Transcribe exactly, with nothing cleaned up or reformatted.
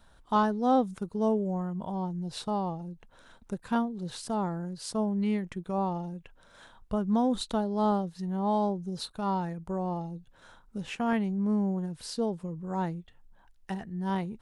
I love the glowworm on the sod, the countless stars so near to God, but most I loved in all the sky abroad the shining moon of silver bright at night.